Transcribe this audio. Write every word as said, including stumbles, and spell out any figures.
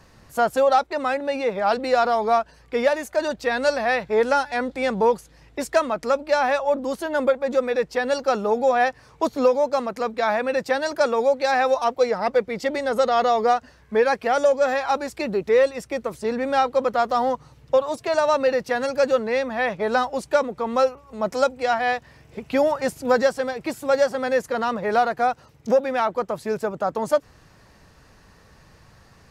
साथ से। और आपके माइंड में ये ख्याल भी आ रहा होगा कि यार इसका जो चैनल है हेला एम टी एम बॉक्स, इसका मतलब क्या है, और दूसरे नंबर पे जो मेरे चैनल का लोगो है उस लोगो का मतलब क्या है। मेरे चैनल का लोगो क्या है वो आपको यहाँ पे पीछे भी नज़र आ रहा होगा, मेरा क्या लोगो है। अब इसकी डिटेल, इसकी तफसील भी मैं आपको बताता हूँ। और उसके अलावा मेरे चैनल का जो नेम है हेला, उसका मुकम्मल मतलब क्या है, क्यों इस वजह से मैं किस वजह से मैंने इसका नाम हेला रखा, वो भी मैं आपको तफसील से बताता हूँ सब।